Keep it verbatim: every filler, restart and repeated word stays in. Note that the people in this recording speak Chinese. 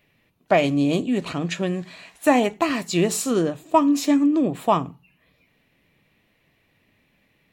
百年玉堂春在大觉寺芳香怒放。